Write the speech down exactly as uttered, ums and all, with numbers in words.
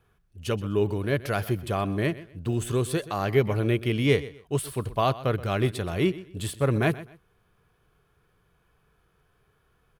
جب لوگوں نے ٹریفک جام میں دوسروں سے آگے بڑھنے کے لیے اس فٹ پاتھ پر گاڑی چلائی جس پر میں